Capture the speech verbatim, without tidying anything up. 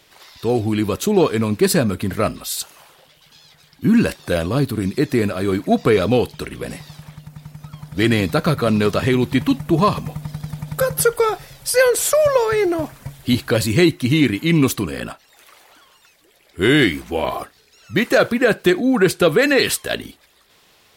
Touhuilivat Suloenon kesämökin rannassa. Yllättäen laiturin eteen ajoi upea moottorivene. Veneen takakannelta heilutti tuttu hahmo. Katsokaa, se on Suloeno, hihkaisi Heikki Hiiri innostuneena. Hei vaan, mitä pidätte uudesta veneestäni?